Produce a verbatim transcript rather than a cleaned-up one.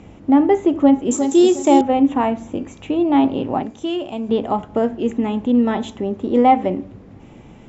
Number sequence is T seven five six three nine eight one K and date of birth is nineteen March twenty eleven.